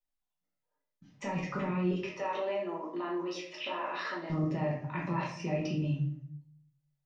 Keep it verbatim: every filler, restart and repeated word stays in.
Daeth gwraig darlun o lanweithdra a chaneuldeb a glasiaid i ni.